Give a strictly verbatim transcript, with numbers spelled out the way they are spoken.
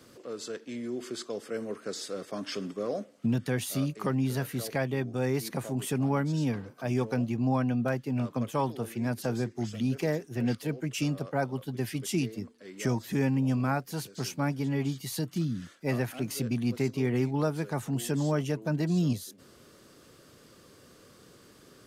Në tërësi, korniza fiskale e B E S ka funksionuar mirë. Ajo ka ndihmuar në mbajtjen në kontroll të financave publike dhe në tre përqind të pragut të deficitit, që u kthye në një matës për shmangjen e rritjes së tij. Edhe fleksibiliteti i rregullave ka funksionuar gjatë pandemisë.